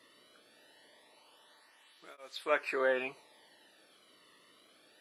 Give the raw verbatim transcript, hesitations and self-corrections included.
Well, it's fluctuating.